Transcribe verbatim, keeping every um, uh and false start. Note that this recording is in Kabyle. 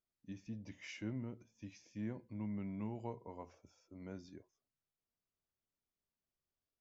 I t-id-tekcem tikti n umennuɣ ɣef tmaziɣt.